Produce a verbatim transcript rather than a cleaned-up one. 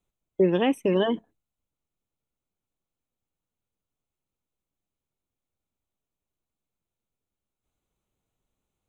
C'est vrai, c'est vrai.